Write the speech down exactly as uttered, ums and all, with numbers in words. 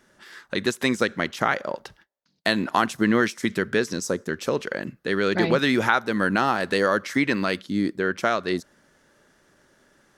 Like this thing's like my child. And entrepreneurs treat their business like their children. They really do. Right. Whether you have them or not, they are treated like you, they're a child. They